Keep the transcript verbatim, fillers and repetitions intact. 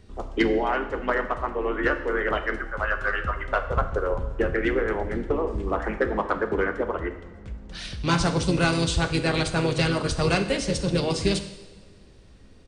Igual, según vayan pasando los días, puede que la gente se vaya atreviendo a quitárselas, pero ya te digo que de momento la gente con bastante prudencia por aquí. Más acostumbrados a quitarla estamos ya en los restaurantes, estos negocios